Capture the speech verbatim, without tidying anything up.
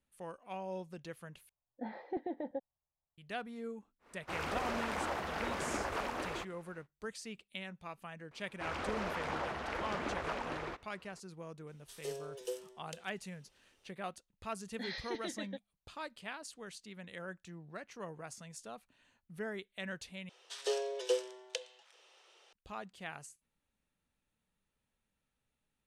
for all the different E W, Decade Dominance, Release, takes you over to Brickseek and Popfinder. Check it out. Doing the favor. Check out the podcast as well. Doing the favor on iTunes. Check out Positively Pro Wrestling Podcast, where Steve and Eric do retro wrestling stuff. Very entertaining podcast.